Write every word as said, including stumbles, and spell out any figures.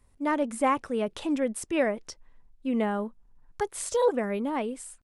Not exactly a kindred spirit, you know, but still very nice.